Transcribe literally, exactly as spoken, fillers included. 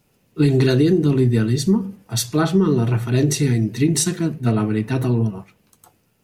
L'ingredient de l'idealisme es plasma en la referència intrínseca de la veritat al valor.